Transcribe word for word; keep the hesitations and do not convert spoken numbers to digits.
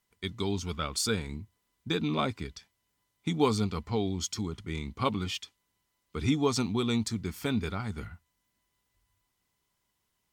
it goes without saying, didn't like it. He wasn't opposed to it being published, but he wasn't willing to defend it either.